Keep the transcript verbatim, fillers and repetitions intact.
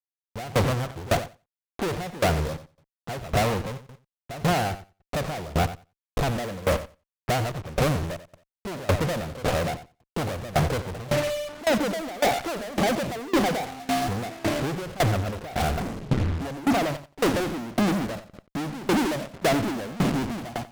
然后跟他决断，对他这样的人还想当卫生，咱看啊，快太远了，看到了没有？咱还是很聪明的，不管是在哪个朝代，不管在哪个时空，那是当然了，这人才是很厉害的。行了，直接看看他的下场吧。我明白了，这都是你故意的，你故意了，想尽人事地吧。